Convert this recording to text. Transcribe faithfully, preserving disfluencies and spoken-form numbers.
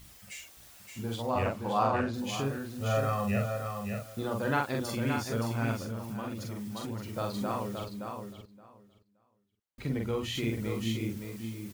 There's a lot yeah, of bloggers and shit. And that, um, shit. That, um, yeah. You know, they're not M T V, you know, so they don't have enough money to give them two hundred thousand dollars. You can negotiate, negotiate, maybe.